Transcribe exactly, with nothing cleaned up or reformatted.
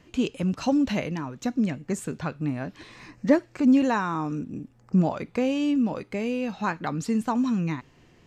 thì em không thể nào chấp nhận cái sự thật này. Rất như là mỗi cái, mỗi cái hoạt động sinh sống hàng ngày